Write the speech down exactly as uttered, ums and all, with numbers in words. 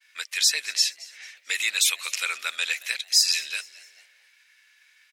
Mettirseydiniz, Medine sokaklarında melekler sizinle